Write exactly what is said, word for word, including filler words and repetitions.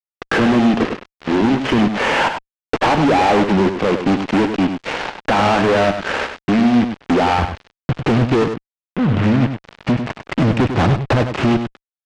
können wünschen, haben ihr eigenes Zeug nicht wirklich. Daher, wie, ja, ich denke, wie im Gesamtpaket